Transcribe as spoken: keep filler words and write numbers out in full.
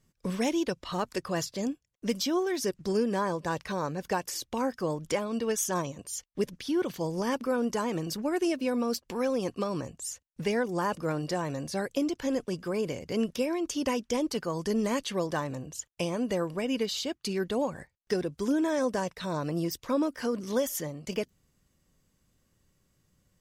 Ready to pop the question? The jewelers at Blue Nile dot com have got sparkle down to a science with beautiful lab-grown diamonds worthy of your most brilliant moments. Their lab-grown diamonds are independently graded and guaranteed identical to natural diamonds, and they're ready to ship to your door. Go to Blue Nile dot com and use promo code LISTEN to get